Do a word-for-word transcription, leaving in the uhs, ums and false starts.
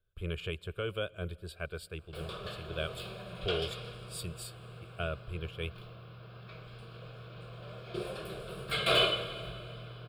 Pinochet took over, and it has had a stable democracy without pause since uh, Pinochet